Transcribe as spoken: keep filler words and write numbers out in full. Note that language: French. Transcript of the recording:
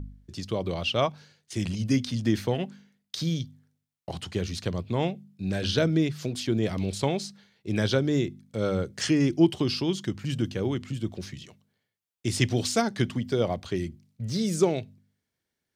cette histoire de rachat. C'est l'idée qu'il défend qui, en tout cas jusqu'à maintenant, n'a jamais fonctionné à mon sens et n'a jamais euh, créé autre chose que plus de chaos et plus de confusion. Et c'est pour ça que Twitter, après dix ans